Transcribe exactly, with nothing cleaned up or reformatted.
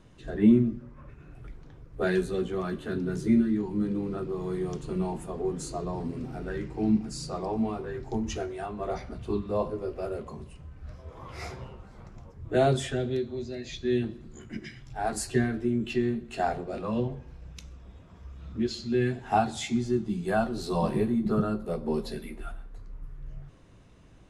کریم و اذا جاءک الذین یؤمنون بآیاتنا فقل سلام علیکم. السلام علیکم جمیعا و رحمت الله و برکاته. در شب گذشته عرض کردیم که کربلا مثل هر چیز دیگر ظاهری دارد و باطنی دارد.